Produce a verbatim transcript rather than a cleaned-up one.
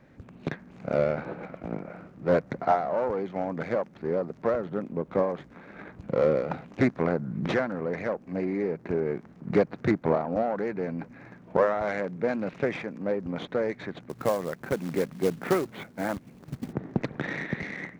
uh, that I always wanted to help the other president because uh, people had generally helped me to get the people I wanted, and where I had been efficient and made mistakes, it's because I couldn't get good troops. And